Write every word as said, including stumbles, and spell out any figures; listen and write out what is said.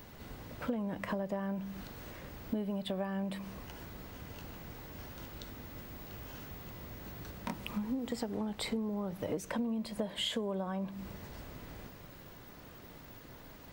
pulling that colour down, moving it around. I'll just have one or two more of those coming into the shoreline.